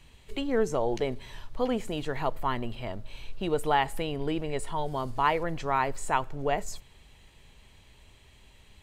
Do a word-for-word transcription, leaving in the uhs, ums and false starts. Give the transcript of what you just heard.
fifty years old, and police need your help finding him. He was last seen leaving his home on Byron Drive Southwest